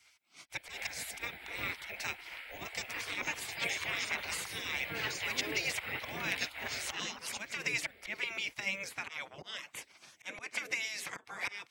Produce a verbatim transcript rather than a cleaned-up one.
To take a step back and to look at the human situation and decide which of these are good results, which of these are giving me things that I want, and which of these are perhaps